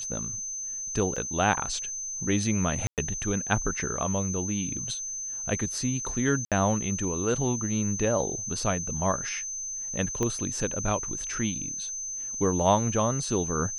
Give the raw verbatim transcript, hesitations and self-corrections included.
them, till at last, raising my head to an aperture among the leaves, I could see clear down into a little green dell beside the marsh, and closely set about with trees, where Long John Silver